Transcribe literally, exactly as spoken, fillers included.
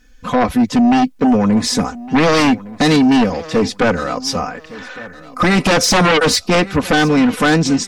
coffee to meet the morning sun. Really, any meal tastes better outside. Create that summer escape for family and friends and